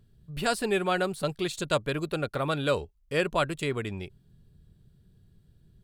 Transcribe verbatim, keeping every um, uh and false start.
అభ్యాస నిర్మాణం సంక్లిష్టత పెరుగుతున్న క్రమంలో ఏర్పాటు చేయబడింది.